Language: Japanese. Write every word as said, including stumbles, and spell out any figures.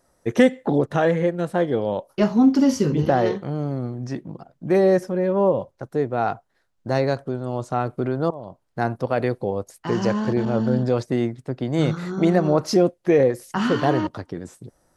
で結構大変な作業いや、本当ですよみたい。ね。うん。じ、まで、それを、例えば、大学のサークルのなんとか旅行っつって、じゃあ車分あ乗していくときあ、に、みんな持あち寄って、あ、それ誰のああ、かけるする。